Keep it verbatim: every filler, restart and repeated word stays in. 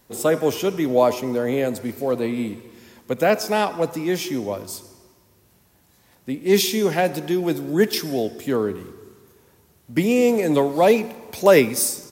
Disciples should be washing their hands before they eat. But that's not what the issue was. The issue had to do with ritual purity. Being in the right place